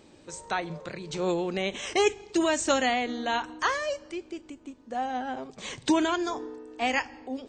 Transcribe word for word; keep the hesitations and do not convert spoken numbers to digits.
sta in prigione e tua sorella, ai ti ti ti ti da. Tuo nonno era un